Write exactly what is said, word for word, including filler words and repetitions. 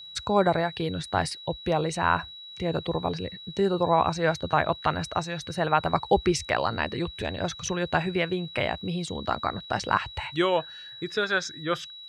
skoodaria kiinnostaisi oppia lisää tietoturva-asioista tai ottaa näistä asioista selvää tai vaikka opiskella näitä juttuja, niin olisiko sulla jotain hyviä vinkkejä, että mihin suuntaan kannattaisi lähteä? Joo, itse asiassa jos